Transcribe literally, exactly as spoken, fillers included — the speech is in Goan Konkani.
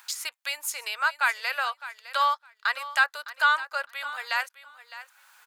सिप्पीन सिनेमा काडलेलो तो आनी तातूंत काम करपी म्हणल्यार